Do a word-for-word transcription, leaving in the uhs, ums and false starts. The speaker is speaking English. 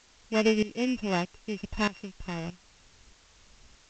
whether the intellect is a passive power.